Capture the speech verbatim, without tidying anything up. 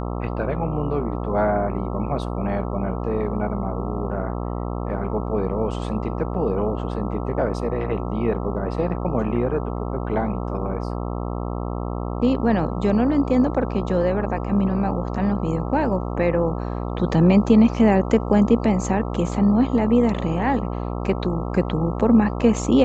estar en un mundo virtual y vamos a suponer ponerte una armadura, eh, algo poderoso, sentirte poderoso, sentirte que a veces eres el líder, porque a veces eres como el líder de tu propio clan y todo eso. Sí, bueno, yo no lo entiendo porque yo de verdad que a mí no me gustan los videojuegos, pero tú también tienes que darte cuenta y pensar que esa no es la vida real, que tú, que tú por más que sí